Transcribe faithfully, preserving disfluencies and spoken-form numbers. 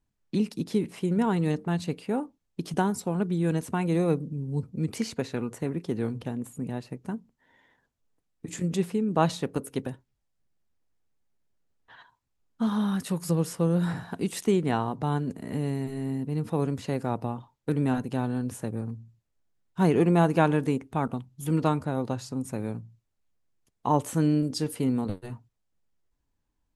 İlk iki filmi aynı yönetmen çekiyor. İkiden sonra bir yönetmen geliyor ve mu- müthiş başarılı. Tebrik ediyorum kendisini gerçekten. Üçüncü film başyapıt gibi. Aa, çok zor soru. Üç değil ya. Ben eee, benim favorim şey galiba. Ölüm Yadigarları'nı seviyorum. Hayır, Ölüm Yadigarları değil, pardon. Zümrüt Anka Yoldaşları'nı seviyorum. Altıncı film oluyor.